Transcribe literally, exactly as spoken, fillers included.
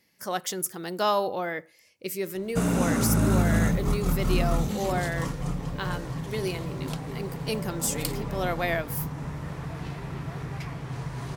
collections come and go, or if you have a new course or a new video or um, really any new in- income stream, people are aware of